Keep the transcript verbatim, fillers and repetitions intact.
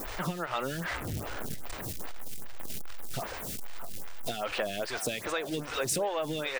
Hunter x Hunter. Oh, okay, I was gonna say, because like, well, like solo leveling,